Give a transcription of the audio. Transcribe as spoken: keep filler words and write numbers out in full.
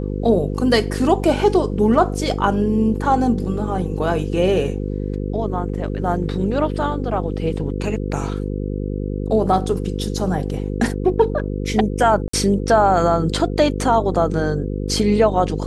어, 근데 그렇게 해도 놀랍지 않다는 문화인 거야, 이게. 어, 나한테, 난 북유럽 사람들하고 데이트 못하겠다. 어, 나 좀 비추천할게. 진짜, 진짜 난 첫 데이트하고 나는 질려가지고